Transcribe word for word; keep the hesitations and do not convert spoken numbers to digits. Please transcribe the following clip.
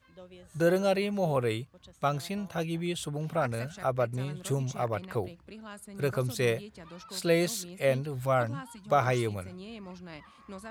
दोरोङारि महरै बांसिन थागिबि सुबुंफ्रानो आबादनि झुम आबादखौ रोखोमसे स्लैश एन्ड बार्न बाहायोमोन।